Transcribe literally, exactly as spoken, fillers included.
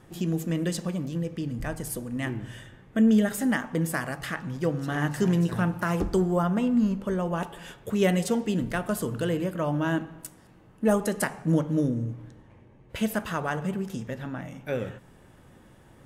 ทีมูฟเมนต์โดยเฉพาะอย่างยิ่งในปีหนึ่งเก้าเจ็ดศูนย์เนี่ยมันมีลักษณะเป็นสารัฐนิยมมากคือมันมีความตายตัวไม่มีพลวัตเคลียร์ในช่วงปีหนึ่งเก้าเก้าศูนย์ก็เลยเรียกร้องว่าเราจะจัดหมวดหมู่เพศสภาวะและเพศวิถีไปทำไมเออ